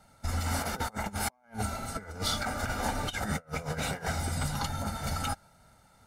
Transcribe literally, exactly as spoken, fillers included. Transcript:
If I can find, there it is, the screwdriver's over here.